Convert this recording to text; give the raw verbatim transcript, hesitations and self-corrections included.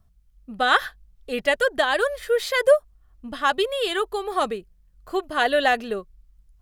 বাহ্! এটা তো দারুণ সুস্বাদু! ভাবিনি এরকম হবে। খুব ভালো লাগলো।